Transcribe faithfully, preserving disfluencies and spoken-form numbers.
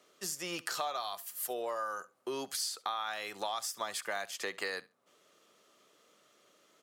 is the cutoff for, oops, I lost my scratch ticket?